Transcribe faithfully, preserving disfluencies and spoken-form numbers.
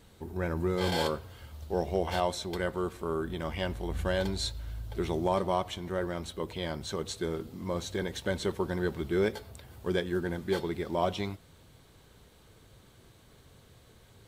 rent a room or, or a whole house or whatever for, you know, a handful of friends. There's a lot of options right around Spokane, so it's the most inexpensive we're going to be able to do it, or that you're going to be able to get lodging.